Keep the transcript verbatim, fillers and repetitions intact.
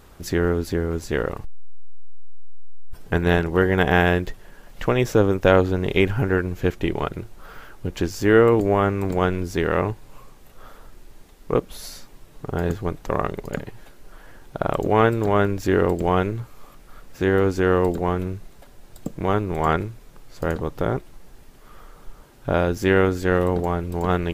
zero zero zero. And then we're going to add twenty-seven thousand eight hundred fifty-one, which is zero one one zero. Whoops, I just went the wrong way. Uh, one one zero one zero zero one one one. Sorry about that. Uh, zero zero one one